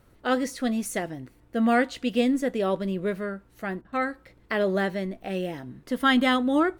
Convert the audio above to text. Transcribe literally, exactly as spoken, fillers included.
August twenty-seventh. The march begins at the Albany River Front Park at eleven a.m. To find out more,